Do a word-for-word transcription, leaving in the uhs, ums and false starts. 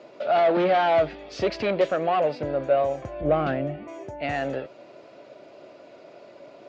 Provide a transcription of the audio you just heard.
Uh, we have sixteen different models in the Bell line, and